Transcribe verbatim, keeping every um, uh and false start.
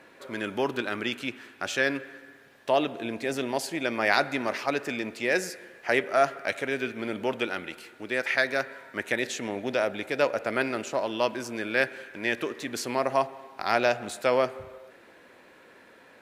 من البورد الامريكي عشان طالب الامتياز المصري لما يعدي مرحله الامتياز هيبقى اكريديتد من البورد الامريكي، وديت حاجه ما كانتش موجوده قبل كده، واتمنى ان شاء الله باذن الله ان هي تؤتي بثمارها على مستوى